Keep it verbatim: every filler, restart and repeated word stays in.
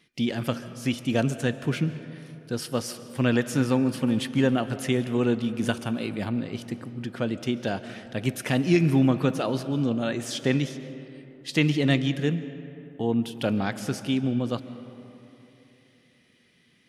die einfach sich die ganze Zeit pushen. Das, was von der letzten Saison uns von den Spielern auch erzählt wurde, die gesagt haben, ey, wir haben eine echte gute Qualität da. Da gibt es kein irgendwo mal kurz ausruhen, sondern da ist ständig, ständig Energie drin. Und dann mag es das geben, wo man sagt,